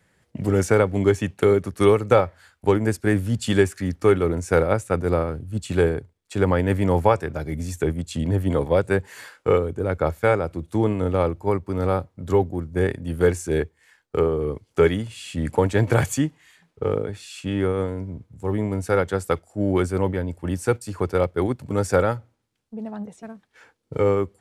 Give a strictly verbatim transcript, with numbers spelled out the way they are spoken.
Bună seara, bun găsit tuturor! Da, vorbim despre viciile scriitorilor în seara asta, de la viciile cele mai nevinovate, dacă există vicii nevinovate, de la cafea, la tutun, la alcool, până la droguri de diverse tării și concentrații. Și vorbim în seara aceasta cu Zenobia Niculiță, psihoterapeut. Bună seara! Bine v-am găsit!